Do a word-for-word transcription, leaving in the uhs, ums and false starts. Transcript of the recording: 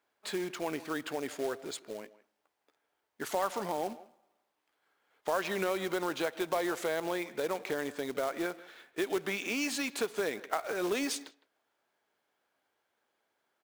two, twenty-three, twenty-four at this point. You're far from home. As far as you know, you've been rejected by your family. They don't care anything about you. It would be easy to think, at least